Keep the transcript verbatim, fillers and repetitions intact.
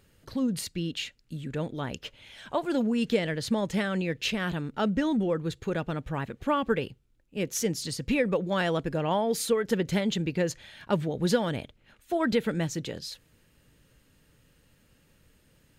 Include speech you don't like. Over the weekend at a small town near Chatham, a billboard was put up on a private property. It's since disappeared, but while up, it got all sorts of attention because of what was on it. Four different messages.